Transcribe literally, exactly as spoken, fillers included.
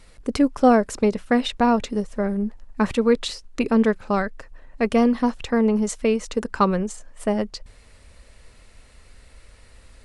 The two clerks made a fresh bow to the throne, after which the under-clerk, again half turning his face to the Commons, said,